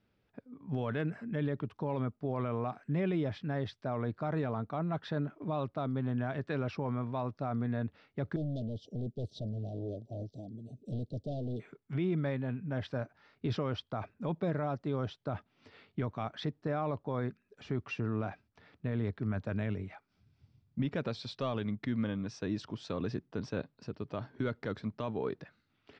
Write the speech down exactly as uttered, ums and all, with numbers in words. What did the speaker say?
Vuoden tuhatyhdeksänsataaneljäkymmentäkolme puolella neljäs näistä oli Karjalan kannaksen valtaaminen ja Etelä-Suomen valtaaminen ja kymmenes oli Petsamon alueen valtaaminen. Eli tämä oli viimeinen näistä isoista operaatioista, joka sitten alkoi syksyllä neljäkymmentäneljä. Mikä tässä Stalinin kymmenennessä iskussa oli sitten se, se tota, hyökkäyksen tavoite?